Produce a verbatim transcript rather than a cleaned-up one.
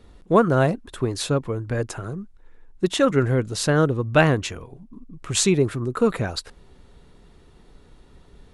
One night, between supper and bedtime, the children heard the sound of a banjo proceeding from the cookhouse.